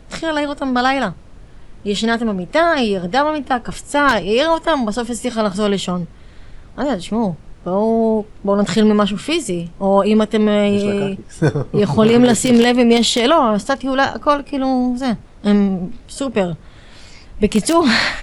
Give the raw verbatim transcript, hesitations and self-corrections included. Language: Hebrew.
התחילה להעיר אותם בלילה. היא ישנה במיטה, היא ירדה במיטה, קפצה, היא העירה אותם, בסוף הצליחה לחזור לישון. אז תשמעו, בואו, בואו נתחיל ממשהו פיזי, או אם אתם יכולים לשים לב אם יש, לא, עשיתי אולי, הכל כאילו זה, הם סופר. בקיצור,